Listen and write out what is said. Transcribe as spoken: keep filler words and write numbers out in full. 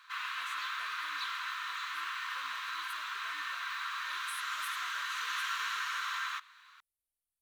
अशा तऱ्हेने हत्ती व मगरीचे द्वंद्व एक सहस्र वर्षे चालू होते.